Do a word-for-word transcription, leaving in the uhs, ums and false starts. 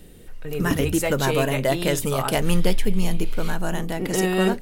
lévő már egy diplomával rendelkeznie kell. Mindegy, hogy milyen diplomával rendelkezik valaki.